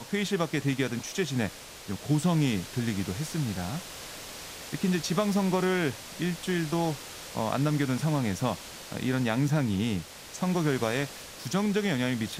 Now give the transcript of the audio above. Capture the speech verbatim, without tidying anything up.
회의실 밖에 대기하던 취재진의 고성이 들리기도 했습니다. 이렇게 이제 지방선거를 일주일도 안 남겨둔 상황에서 이런 양상이 선거 결과에 부정적인 영향을 미칠